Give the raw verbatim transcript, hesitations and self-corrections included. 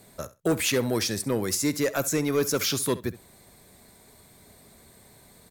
Общая мощность новой сети оценивается в шестьсот пятьдесят